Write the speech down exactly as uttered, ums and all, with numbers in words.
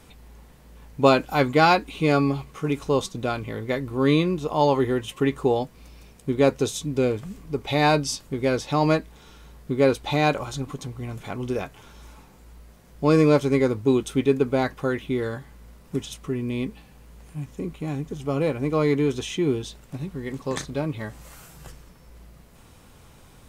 But I've got him pretty close to done here. We've got greens all over here, which is pretty cool. We've got this, the the pads. We've got his helmet. We've got his pad. Oh, I was going to put some green on the pad. We'll do that. Only thing left, I think, are the boots. We did the back part here, which is pretty neat. I think, yeah, I think that's about it. I think all you do is the shoes. I think we're getting close to done here.